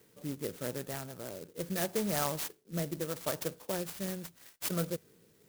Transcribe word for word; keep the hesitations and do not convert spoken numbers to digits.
you get further down the road. If nothing else, maybe the reflective questions, some of the